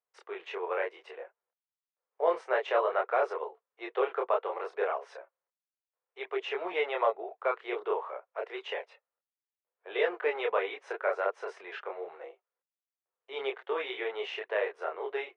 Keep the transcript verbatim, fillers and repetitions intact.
вспыльчивого родителя. Он сначала наказывал и только потом разбирался. И почему я не могу, как Евдоха, отвечать? Ленка не боится казаться слишком умной. И никто ее не считает занудой